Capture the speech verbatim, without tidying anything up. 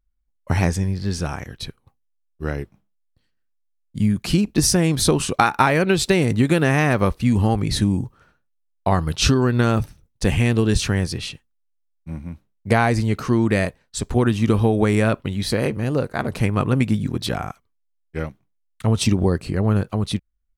or has any desire to. Right. You keep the same social. I, I understand you're going to have a few homies who are mature enough to handle this transition. Mm-hmm. Guys in your crew that supported you the whole way up, and you say, hey man, look, I done came up. Let me give you a job. Yeah. I want you to work here. I want to, I want you